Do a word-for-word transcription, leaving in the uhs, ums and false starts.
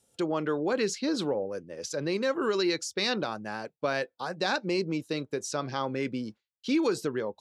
to wonder, what is his role in this? And they never really expand on that. But I, that made me think that somehow maybe he was the real